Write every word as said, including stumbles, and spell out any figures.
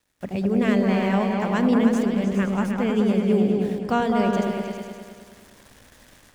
หมดอายุนานแล้วแต่ว่ามีหนังสือเดินทางออสเตรเลียอยู่ก็เลยจะ